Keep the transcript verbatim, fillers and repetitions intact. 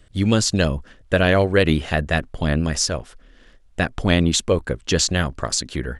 You must know that I already had that plan myself. That plan you spoke of just now, prosecutor.